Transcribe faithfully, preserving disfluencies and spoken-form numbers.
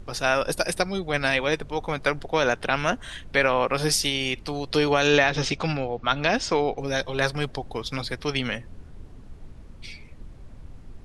O sea, está, está muy buena. Igual te puedo comentar un poco de la trama, pero no sé si tú, tú igual leas así como mangas o, o, le- o leas muy pocos. No sé, tú dime.